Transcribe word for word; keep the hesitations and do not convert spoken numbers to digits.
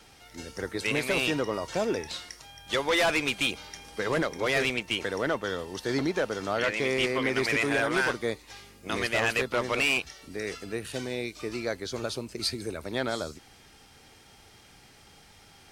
¿Pero qué me está haciendo con los cables? Yo voy a dimitir. Pero bueno, voy a dimitir. Pero bueno, pero usted dimita, pero no haga que me destituya a mí porque... No me, me deja de proponer... De, déjeme que diga que son las once y seis de la mañana, las...